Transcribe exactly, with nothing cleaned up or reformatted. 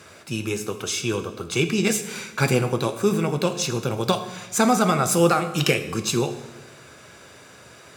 ティービーエスドットシーオードットジェーピー です。家庭のこと、夫婦のこと、仕事のこと、様々な相談、意見、愚痴を